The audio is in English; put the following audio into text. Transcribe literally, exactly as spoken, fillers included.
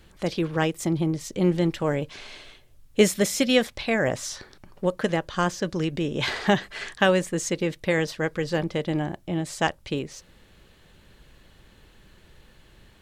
that he writes in his inventory is the city of Paris. What could that possibly be? How is the city of Paris represented in a in a set piece?